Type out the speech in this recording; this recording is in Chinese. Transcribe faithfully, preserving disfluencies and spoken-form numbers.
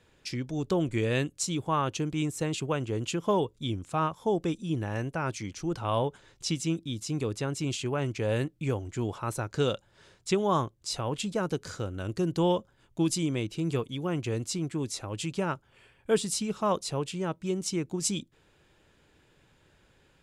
局部动员计划征兵三十万人之后，引发后备役男大举出逃，迄今已经有将近十万人涌入哈萨克，前往乔治亚的可能更多，估计每天有一万人进入乔治亚。二十七号，乔治亚边界估计